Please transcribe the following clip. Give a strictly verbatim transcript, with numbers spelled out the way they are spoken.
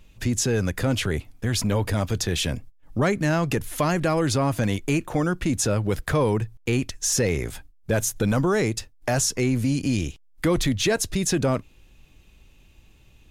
Pizza in the country, there's no competition. Right now, get five dollars off any eight-corner pizza with code eight save. That's the number eight, S A V E. Go to jets pizza dot com.